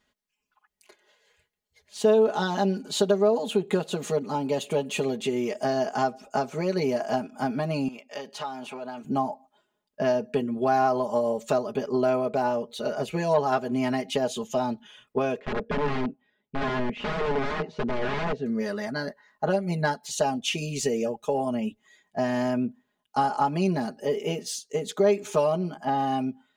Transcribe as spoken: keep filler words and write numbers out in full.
So, um, so the roles we've got in frontline gastroenterology uh, have have really um, at many times when I've not uh, been well or felt a bit low about, uh, as we all have in the N H S or found work, have been, you know, shining lights in their eyes, and really, and I, I don't mean that to sound cheesy or corny. Um, I, I mean that it's it's great fun. Um,